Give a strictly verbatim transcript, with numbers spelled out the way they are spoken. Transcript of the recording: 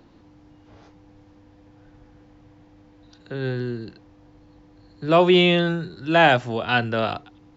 uh, Loving Life and